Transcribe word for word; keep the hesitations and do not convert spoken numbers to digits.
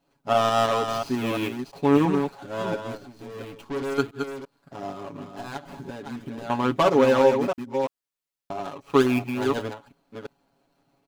Uh, let's see, Plume. Uh, this is a Twitter um, app that you can download. By the way, all of these people uh, free here.